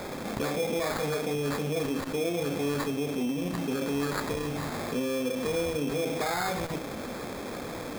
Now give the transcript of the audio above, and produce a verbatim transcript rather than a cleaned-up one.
E a população já conhece o gestor, já conhece o político, já conhece quem é, tem vontade